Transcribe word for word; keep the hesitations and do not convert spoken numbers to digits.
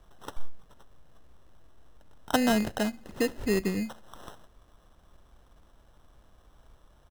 Ананта, все серии.